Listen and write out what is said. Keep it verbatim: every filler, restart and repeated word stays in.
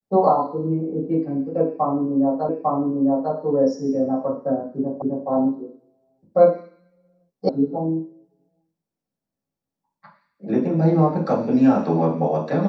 तो आपके लिए एक एक घंटे तक पानी नहीं आता पानी नहीं आता, तो वैसे ही रहना पड़ता है बिना बिना पानी के। पर लेकिन भाई वहाँ पे कंपनियां तो बहुत बहुत है,